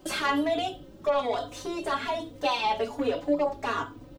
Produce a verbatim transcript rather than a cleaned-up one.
ฉันไม่ได้โกรธที่จะให้แกไปคุยกับผู้กำกับ